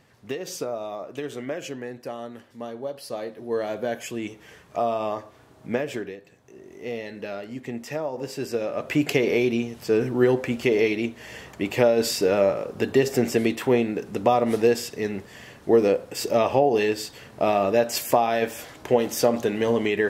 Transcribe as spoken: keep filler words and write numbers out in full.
This, uh, there's a measurement on my website where I've actually uh, measured it, and uh, you can tell this is a, a P K eighty. It's a real P K eighty because uh, the distance in between the bottom of this and where the uh, hole is, uh, that's five point something millimeter.